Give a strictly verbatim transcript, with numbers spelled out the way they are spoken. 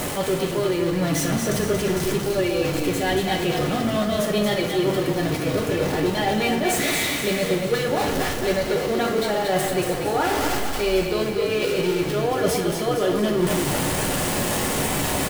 otro tipo de nuez, ¿no? Entonces cualquier tipo de, que sea harina keto, ¿no? No, no es harina de trigo porque no es keto, pero harina de almendras, le meto un huevo, le meto una cucharada de cocoa, eh, dos de eritritol o xilitol o alguna luz.